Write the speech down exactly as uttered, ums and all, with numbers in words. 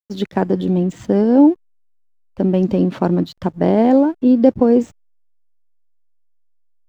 de cada dimensão, também tem em forma de tabela e depois